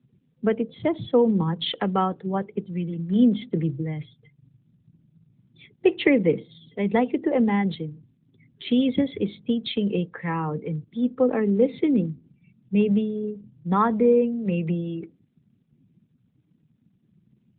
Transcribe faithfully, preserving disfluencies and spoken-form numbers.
but it says so much about what it really means to be blessed. Picture this. I'd like you to imagine Jesus is teaching a crowd and people are listening, maybe nodding, maybe